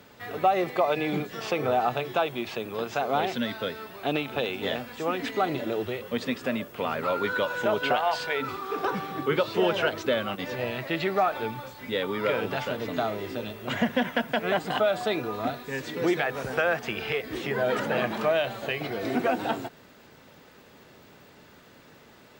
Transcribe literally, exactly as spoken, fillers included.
They've got a new single out, I think, debut single, is that right? It's an E P. An E P, yeah. yeah. Do you want to explain it a little bit? Well, it's an extended play, right? We've got four Stop tracks. Laughing. We've got four yeah. tracks down on it. Yeah. Did you write them? Yeah, we wrote Good, all the that's tracks on it. Isn't it? That's the first single, right? Yeah, it's first We've had thirty hits, you know, it's their first single.